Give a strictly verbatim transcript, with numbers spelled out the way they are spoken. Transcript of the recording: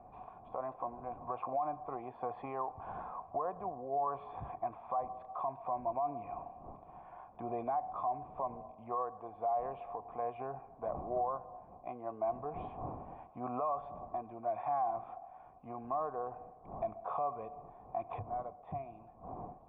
starting from verse one and three, it says here, where do wars and fights come from among you? Do they not come from your desires for pleasure that war in your members? You lust and do not have. You murder and covet and cannot obtain.